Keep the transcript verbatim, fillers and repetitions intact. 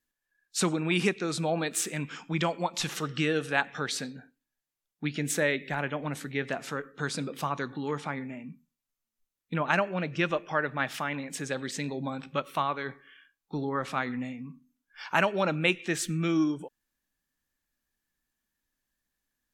So when we hit those moments and we don't want to forgive that person, we can say, God, I don't want to forgive that person, but Father, glorify your name. You know, I don't want to give up part of my finances every single month, but Father, glorify your name. I don't want to make this move